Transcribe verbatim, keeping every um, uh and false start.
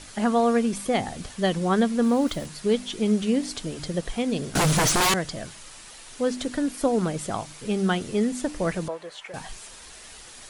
I have already said that one of the motives which induced me to the penning of this narrative was to console myself in my insupportable distress.